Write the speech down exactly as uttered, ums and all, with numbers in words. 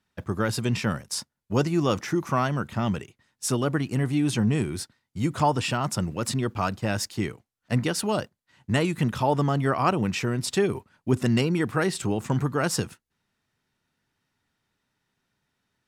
At Progressive Insurance, whether you love true crime or comedy, celebrity interviews or news, you call the shots on what's in your podcast queue. And guess what? Now you can call them on your auto insurance too with the Name Your Price tool from Progressive.